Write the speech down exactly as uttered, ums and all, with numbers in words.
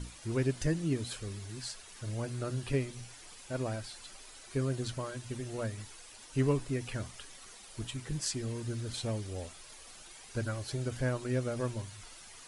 He waited ten years for release, and when none came, at last, feeling his mind giving way, he wrote the account, which he concealed in the cell wall, denouncing the family of Evrémonde,